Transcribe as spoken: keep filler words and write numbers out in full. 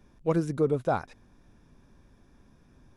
What is the good of that?